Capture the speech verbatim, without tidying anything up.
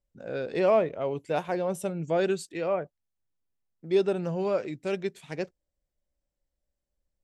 اي اي، او تلاقي حاجه مثلا فيروس اي اي بيقدر ان هو يتارجت في حاجات